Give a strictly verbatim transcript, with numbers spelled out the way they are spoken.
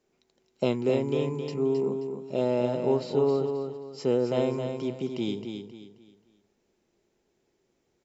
and learning through uh, also serendipity.